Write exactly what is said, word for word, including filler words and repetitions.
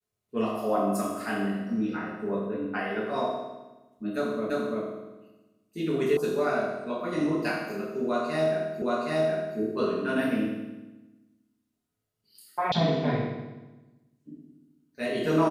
ตัวละครสำคัญเนี่ยมีหลายตัวเกินไปแล้วก็เหมือนกับแบบแบบที่ดูรู้สึกว่าเราก็ยังรู้จักแต่ละตัวแค่แบบตัวแค่แบบผิวเผินเท่านั้นเองใช่ใช่แต่ Eternal